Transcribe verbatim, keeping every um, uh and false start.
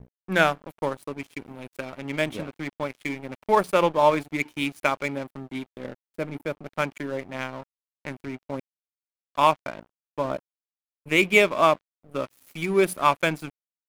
No, of course, they'll be shooting lights out. And you mentioned yeah. the three-point shooting, and of course that'll always be a key, stopping them from deep. They're seventy-fifth in the country right now in three-point offense. But they give up the fewest offensive